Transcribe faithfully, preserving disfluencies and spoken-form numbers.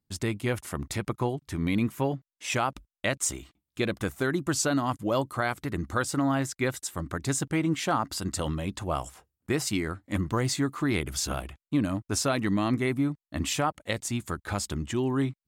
Day gift from typical to meaningful? Shop Etsy. Get up to thirty percent off well-crafted and personalized gifts from participating shops until May twelfth. This year, embrace your creative side. You know, the side your mom gave you. And shop Etsy for custom jewelry,